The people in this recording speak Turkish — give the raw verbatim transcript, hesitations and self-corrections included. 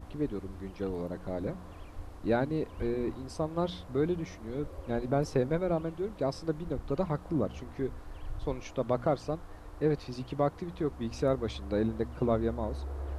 takip ediyorum güncel olarak hala. Yani e, insanlar böyle düşünüyor. Yani ben sevmeme rağmen diyorum ki aslında bir noktada haklılar. Çünkü sonuçta bakarsan evet fiziki bir aktivite yok bilgisayar başında elinde klavye mouse.